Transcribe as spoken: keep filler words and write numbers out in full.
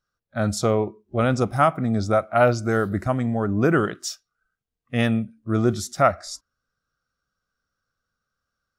And so what ends up happening is that as they're becoming more literate in religious texts,